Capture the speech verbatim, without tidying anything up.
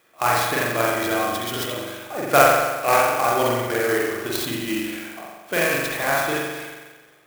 I stand by these albums. These are some, in fact, I, I want to be buried with this C D. Fantastic.